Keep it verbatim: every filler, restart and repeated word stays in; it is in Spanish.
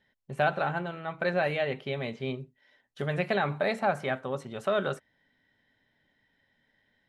Estaba trabajando en una empresa de I A de aquí de Medellín. Yo pensé que la empresa hacía todos ellos solos.